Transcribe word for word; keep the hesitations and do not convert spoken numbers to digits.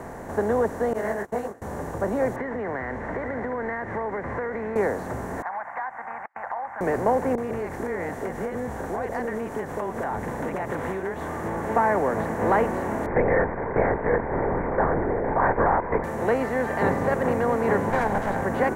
It's the newest thing in entertainment. But here at Disneyland, they've been doing that for over thirty years. And what's got to be the ultimate multimedia experience is hidden right underneath this boat dock. They got computers, fireworks, lights, singers, dancers, stunts, fiber optics, lasers, and a seventy millimeter film which is projected